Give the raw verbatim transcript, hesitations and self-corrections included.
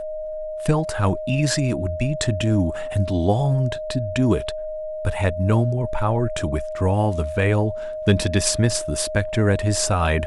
felt how easy it would be to do and longed to do it, but had no more power to withdraw the veil than to dismiss the spectre at his side.